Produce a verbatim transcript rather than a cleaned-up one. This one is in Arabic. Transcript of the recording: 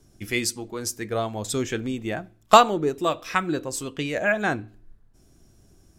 في فيسبوك وإنستغرام وسوشيال ميديا قاموا بإطلاق حملة تسويقية إعلان